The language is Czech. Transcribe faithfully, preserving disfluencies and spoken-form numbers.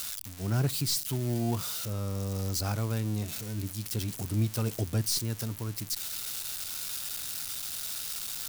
monarchistů, zároveň lidí, kteří odmítali obecně ten politický